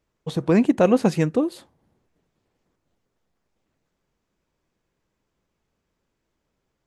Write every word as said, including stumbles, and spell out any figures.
¿O se pueden quitar los asientos?